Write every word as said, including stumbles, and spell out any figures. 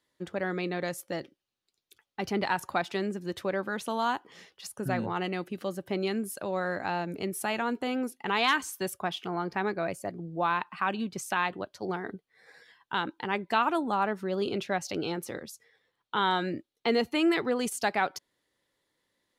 on Twitter may notice that I tend to ask questions of the Twitterverse a lot just because mm. I want to know people's opinions or um, insight on things. And I asked this question a long time ago. I said, "Why? How do you decide what to learn?" Um, and I got a lot of really interesting answers. Um, and the thing that really stuck out to